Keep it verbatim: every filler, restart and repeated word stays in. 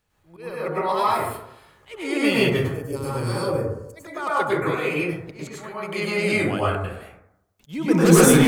We're alive. Maybe think about the grade he's going to give you one day. You've been listening